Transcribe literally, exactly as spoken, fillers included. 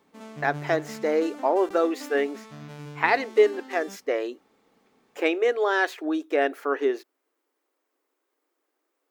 at Penn State, all of those things. Hadn't been to Penn State, came in last weekend for his